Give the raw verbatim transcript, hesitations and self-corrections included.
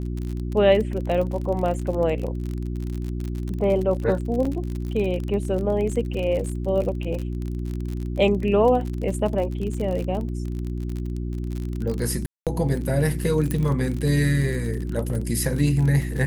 pueda disfrutar un poco más como de lo de lo Eh, profundo que que usted me dice que es todo lo que engloba esta franquicia, digamos. Lo que sí te puedo comentar es que últimamente la franquicia Disney